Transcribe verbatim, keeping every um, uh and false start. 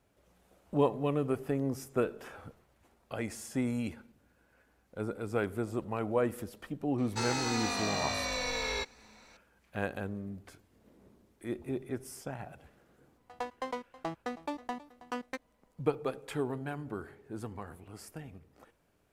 Well, one of the things that I see as, as I visit my wife is people whose memory is lost. And, and it, it, it's sad. But, but to remember is a marvelous thing.